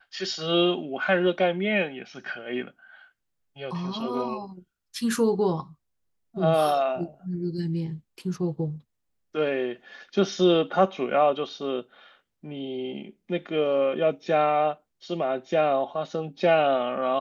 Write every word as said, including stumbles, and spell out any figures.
其实武汉热干面也是可以的，你有听说过吗？哦，听说过武汉武呃，汉热干面，听说过。对，就是它主要就是你那个要加芝麻酱、花生酱，然